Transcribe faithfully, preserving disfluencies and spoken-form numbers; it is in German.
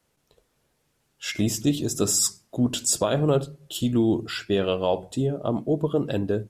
Schließlich ist das gut zweihundert Kilo schwere Raubtier am oberen Ende